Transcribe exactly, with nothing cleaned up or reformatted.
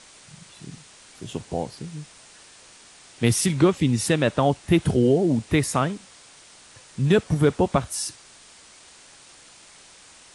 C'est surpassé. Là. Mais si le gars finissait, mettons, T trois ou T cinq, ne pouvait pas participer